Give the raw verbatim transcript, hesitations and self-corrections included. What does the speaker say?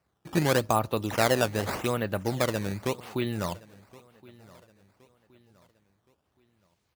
L'ultimo reparto ad usare la versione da bombardamento fu il No.